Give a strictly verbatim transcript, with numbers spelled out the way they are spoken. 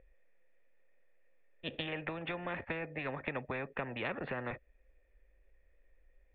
Y, y el Dungeon Master, digamos que no puede cambiar, o sea, no es